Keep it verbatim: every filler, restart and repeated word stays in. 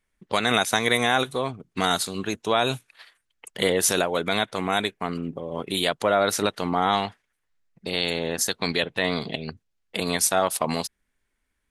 Ponen la sangre en algo, más un ritual, eh, se la vuelven a tomar y cuando, y ya por habérsela tomado, eh, se convierte en, en, en esa famosa.